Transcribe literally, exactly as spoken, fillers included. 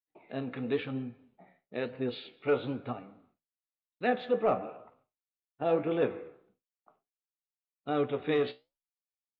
and condition at this present time. That's the problem. How to live. How to face